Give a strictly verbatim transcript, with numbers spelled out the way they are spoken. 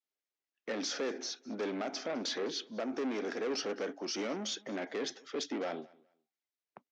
Els fets del maig francès van tenir greus repercussions en aquest festival.